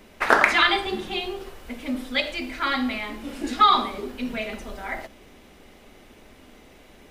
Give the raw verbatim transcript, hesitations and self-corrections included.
Jonathan King, the conflicted con man, Tallman in Wait Until Dark.